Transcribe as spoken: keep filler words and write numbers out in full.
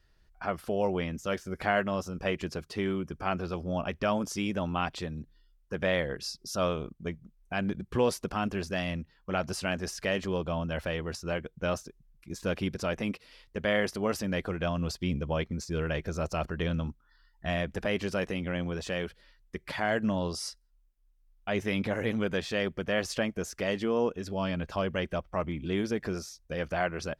have four wins. Like, so the Cardinals and Patriots have two, the Panthers have one. I don't see them matching the Bears. So, like, and plus the Panthers then will have the strength of schedule go in their favour, so they're, they'll st- still keep it. So I think the Bears, the worst thing they could have done was beating the Vikings the other day, because that's after doing them. Uh, the Patriots, I think, are in with a shout. The Cardinals, I think, are in with a shout, but their strength of schedule is why in a tie break they'll probably lose it, because they have the harder set.